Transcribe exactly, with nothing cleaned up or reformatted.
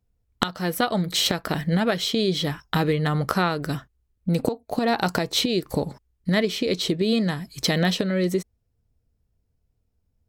Akaza omu kishaka n'abashaija abiri na mukaaga nikwo kukora akakiiko narishi ekibiina ekya National Resistance